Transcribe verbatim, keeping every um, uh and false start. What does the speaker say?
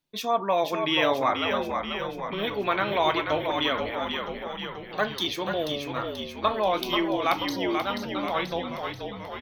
ไม่ชอบรอคนเดียวอ่ะแล้วมึงให้กูมานั่งรอที่โต๊ะคนเดียวตั้งกี่ชั่วโมงต้องรอคิวรับคิวนั่งรอที่โต๊ะ